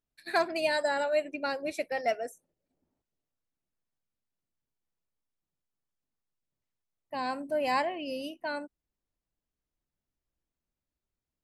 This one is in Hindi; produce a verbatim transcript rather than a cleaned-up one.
अब नहीं याद आ रहा, मेरे दिमाग में शक्ल है बस। काम तो यार यही काम।